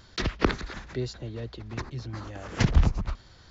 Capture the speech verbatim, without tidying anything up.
песня я тебе изменяю.